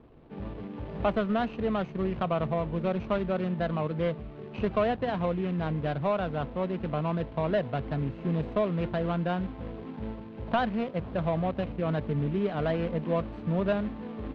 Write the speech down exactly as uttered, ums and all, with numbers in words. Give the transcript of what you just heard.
پس از نشر مشروع خبرها گزارش‌هایی داریم در مورد شکایت اهالی ننگرهار از افرادی که به نام طالب به کمیسیون صلح می‌پیوندند، طرح اتهامات خیانت ملی علیه ادوارد سنودن